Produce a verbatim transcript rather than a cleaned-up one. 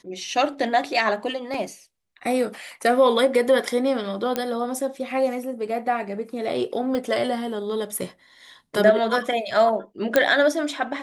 مش شرط انها تليق على كل الناس. ايوه. تعرف والله بجد بتخانق من الموضوع ده، اللي هو مثلا في حاجه نزلت بجد عجبتني، الاقي ام لا اله الا الله لابساها. طب ده اللي موضوع هو تاني. اه ممكن انا مثلا مش حابه